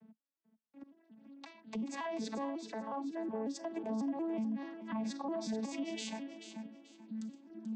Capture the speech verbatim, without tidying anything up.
These high schools are all members of the Illinois High School Association.